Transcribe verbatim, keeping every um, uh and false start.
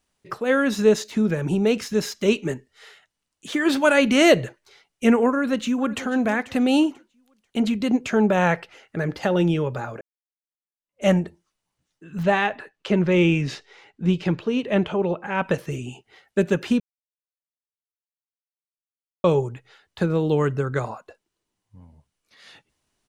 declares this to them. He makes this statement. Here's what I did in order that you would turn back to me, and you didn't turn back, and I'm telling you about it. And that conveys the complete and total apathy that the people owed to the Lord their God.